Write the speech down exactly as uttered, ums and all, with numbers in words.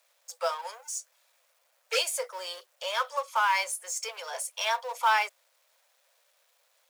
bones, basically amplifies the stimulus, amplifies